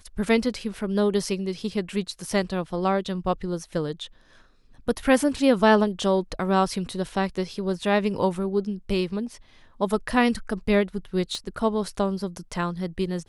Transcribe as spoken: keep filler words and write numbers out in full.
prevented him from noticing that he had reached the center of a large and populous village. But presently a violent jolt aroused him to the fact that he was driving over wooden pavements of a kind compared with which the cobblestones of the town had been as